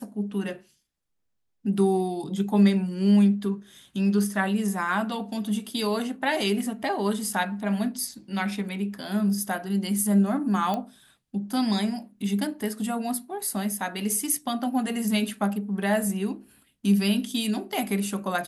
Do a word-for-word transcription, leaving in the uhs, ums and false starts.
cultura do, de comer muito, industrializado, ao ponto de que hoje, para eles, até hoje, sabe, para muitos norte-americanos, estadunidenses, é normal o tamanho gigantesco de algumas porções, sabe? Eles se espantam quando eles vêm, tipo, aqui pro Brasil e veem que não tem aquele chocolate